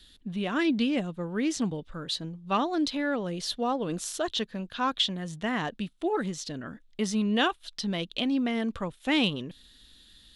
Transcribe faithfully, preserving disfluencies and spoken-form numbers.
The idea of a reasonable person voluntarily swallowing such a concoction as that before his dinner is enough to make any man profane.